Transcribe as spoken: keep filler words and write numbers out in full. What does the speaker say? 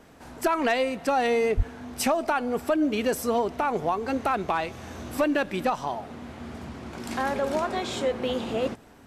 将来在球蛋分离的时候，蛋黄跟蛋白分得比较好。Uh, the water should be heated.